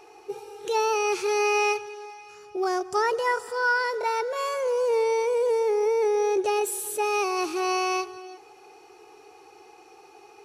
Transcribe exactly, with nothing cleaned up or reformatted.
دكاها وقد خاب من دساها